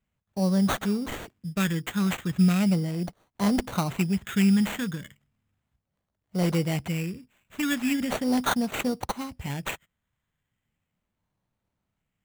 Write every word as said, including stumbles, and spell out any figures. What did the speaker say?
orange juice, buttered toast with marmalade, and coffee with cream and sugar. Later that day, he reviewed a selection of silk top hats